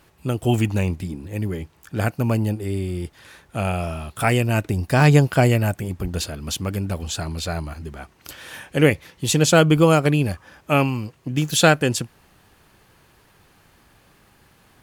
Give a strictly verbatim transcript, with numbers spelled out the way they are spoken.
ng COVID nineteen. Anyway, lahat naman yan eh uh, kaya nating, kayang-kaya nating ipagdasal. Mas maganda kung sama-sama, di ba? Anyway, yung sinasabi ko nga kanina, um, dito sa atin, sa